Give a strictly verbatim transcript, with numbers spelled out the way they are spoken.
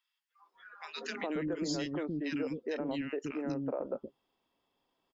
Quando terminò il consiglio, era notte inoltrata.